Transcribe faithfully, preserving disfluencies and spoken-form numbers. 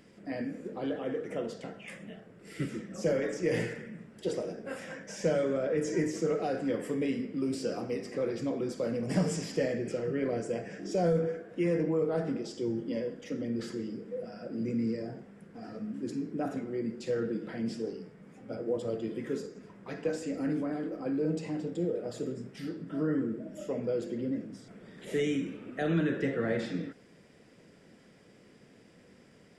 and I let, I let the colours touch. So it's, yeah, just like that. So uh, it's, it's sort of, uh, you know, for me, looser. I mean, it's, God, it's not loose by anyone else's standards, I realise that. So, yeah, the work, I think it's still, you know, tremendously uh, linear. Um, there's nothing really terribly painfully about what I do, because I, that's the only way I, I learned how to do it. I sort of dr grew from those beginnings. The element of decoration